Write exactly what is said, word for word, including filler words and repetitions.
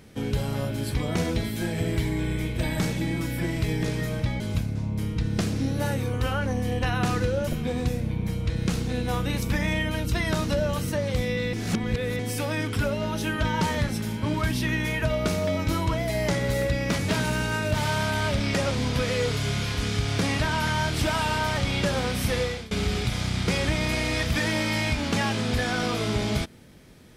Love is one thing that you feel, like you're running out of pain, and all these feelings feel the same. So you close your eyes and wish it all away. And I lie awake and I try to say anything I know.